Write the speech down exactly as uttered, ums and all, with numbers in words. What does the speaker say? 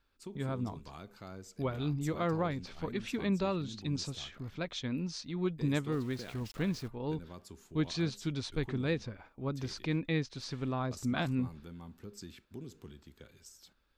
You have not. Well, you are right, for if you indulged in such reflections, you would never risk your principle, which is to the speculator what the skin is to civilized men.